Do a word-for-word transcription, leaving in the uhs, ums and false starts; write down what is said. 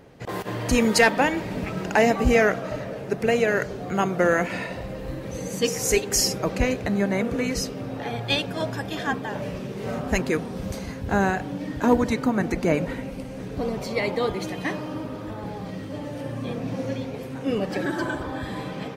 Team Japan, I have here the player number six. Six, okay, and your name, please? Uh, Eiko Kakehata. Thank you. Uh, how would you comment the game? この試合どうでしたか？うん、もちろん。